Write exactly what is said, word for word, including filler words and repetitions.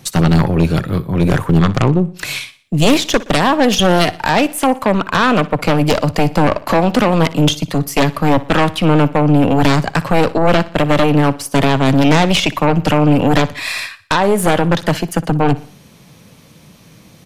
staveného oligar- oligarchu. Nemám pravdu? Vieš čo, práve, že aj celkom áno, pokiaľ ide o tieto kontrolné inštitúcie, ako je protimonopolný úrad, ako je úrad pre verejné obstarávanie, najvyšší kontrolný úrad, aj za Roberta Fica to boli